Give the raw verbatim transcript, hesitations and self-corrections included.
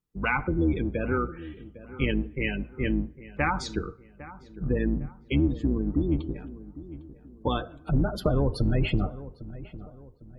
rapidly and better and and and faster than any human being can. But and that's where automation